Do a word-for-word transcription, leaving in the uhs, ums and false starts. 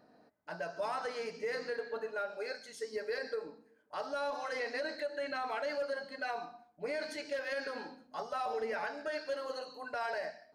அந்த பாதையை தேர்ந்தெடுப்பதில் நான் முயற்சி செய்ய வேண்டும். அல்லாஹ்வுடைய நெருக்கத்தை நாம் அடைவதற்கு நாம் முயற்சிக்க வேண்டும். அல்லாஹ்வுடைய அன்பை பெறுவதற்குண்டான